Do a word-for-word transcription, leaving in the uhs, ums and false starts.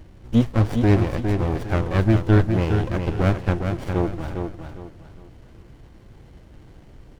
These Australia Expos held every third May at the West Hampton Showground.